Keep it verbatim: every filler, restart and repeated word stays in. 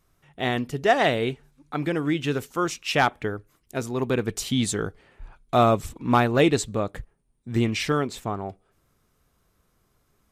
And today, I'm going to read you the first chapter as a little bit of a teaser of my latest book, The Insurance Funnel.